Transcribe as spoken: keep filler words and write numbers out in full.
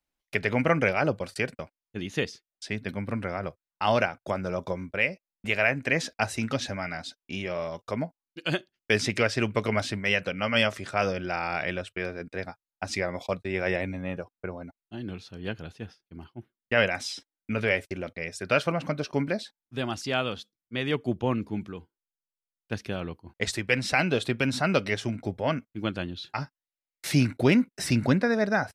Que te compra un regalo, por cierto. ¿Qué dices? Sí, te compra un regalo. Ahora, cuando lo compré, llegará en tres a cinco semanas. Y yo, ¿cómo? Pensé que iba a ser un poco más inmediato. No me había fijado en, la, en los periodos de entrega. Así que a lo mejor te llega ya en enero, pero bueno. Ay, no lo sabía, gracias. Qué majo. Ya verás. No te voy a decir lo que es. De todas formas, ¿cuántos cumples? Demasiados. Medio cupón cumplo. Te has quedado loco. Estoy pensando, estoy pensando que es un cupón. cincuenta años. Ah, cincuenta, cincuenta de verdad.